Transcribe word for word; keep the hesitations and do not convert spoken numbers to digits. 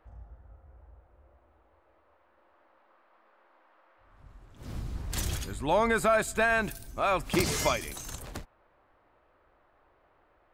As long as I stand, I'll keep fighting.